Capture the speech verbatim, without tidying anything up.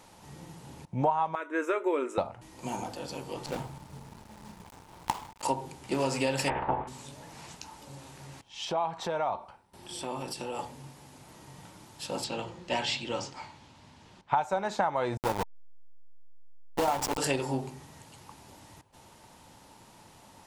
محمد رضا گلزار. محمد رضا گلزار. خب یه بازیگر خیلی خوب. شاه چراغ. شاه چراغ. شاه چراغ در شیراز. حسن شماعی زاده. یه عطار خیلی خوب.